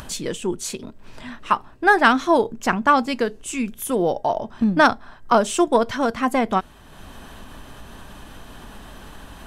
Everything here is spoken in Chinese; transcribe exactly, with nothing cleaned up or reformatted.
起的诉请。好，那然后讲到这个剧作哦，嗯、那呃舒伯特他在短